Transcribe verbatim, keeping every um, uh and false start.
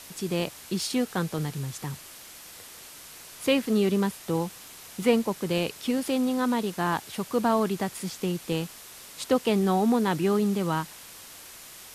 うちでいっしゅうかんとなりました。政府によりますと、全国できゅうせんにん余りが職場を離脱していて、首都圏の主な病院では